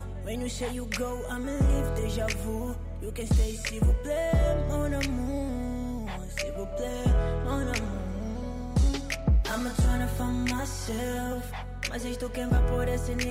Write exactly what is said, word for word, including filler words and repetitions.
When you say you go, I'ma leave, déjà vu. You can stay, s'il vous plaît, mon amour. S'il vous plaît, mon amour. I'm not tryna find myself, mas estou quem vai por esse